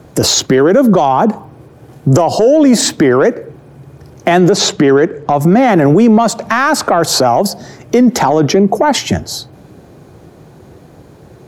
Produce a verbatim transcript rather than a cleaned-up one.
the Spirit of God, the Holy Spirit, and the spirit of man. And we must ask ourselves intelligent questions.